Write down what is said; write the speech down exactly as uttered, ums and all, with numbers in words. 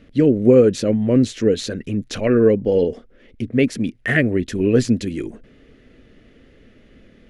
Your words are monstrous and intolerable. It makes me angry to listen to you.